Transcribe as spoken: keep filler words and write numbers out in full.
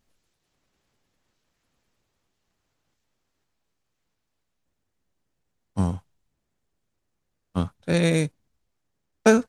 Ờ. Ờ, thế, thế